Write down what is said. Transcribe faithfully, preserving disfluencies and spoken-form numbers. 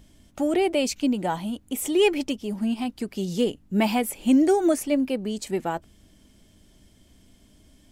पूरे देश की निगाहें इसलिए भी टिकी हुई हैं क्योंकि ये महज हिंदू मुस्लिम के बीच विवाद